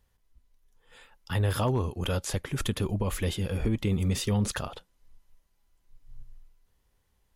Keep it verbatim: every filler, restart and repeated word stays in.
Eine raue oder zerklüftete Oberfläche erhöht den Emissionsgrad.